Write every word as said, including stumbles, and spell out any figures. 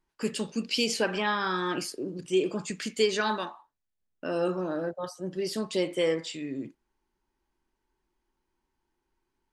que ton coup de pied soit bien, ou tes- quand tu plies tes jambes euh, dans une position, tu, étais- tu